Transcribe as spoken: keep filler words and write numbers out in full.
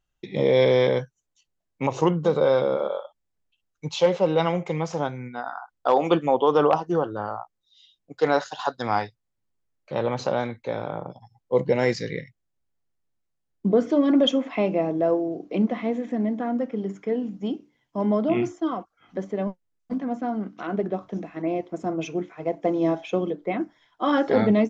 آه، المفروض آه، انت شايفة اللي انا ممكن مثلا اقوم بالموضوع ده لوحدي، ولا ممكن ادخل حد معايا ك- مثلا كاورجنايزر يعني؟ بص، هو انا بشوف حاجة، لو انت حاسس ان انت عندك السكيلز دي، هو الموضوع مش مم. صعب. بس لو انت مثلا عندك ضغط امتحانات، مثلا مشغول في حاجات تانية في شغل بتاع، اه هات اه.